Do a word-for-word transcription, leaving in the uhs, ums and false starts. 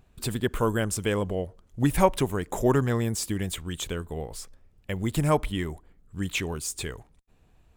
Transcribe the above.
certificate programs available, we've helped over a quarter million students reach their goals, and we can help you reach yours too.